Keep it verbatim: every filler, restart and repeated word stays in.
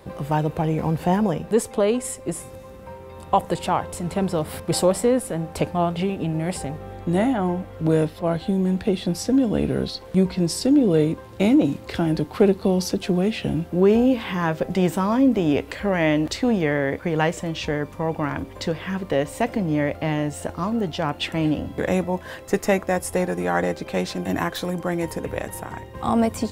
a vital part of your own family. This place is off the charts in terms of resources and technology in nursing. Now, with our human patient simulators, you can simulate any kind of critical situation. We have designed the current two-year pre-licensure program to have the second year as on-the-job training. You're able to take that state-of-the-art education and actually bring it to the bedside. All my teachers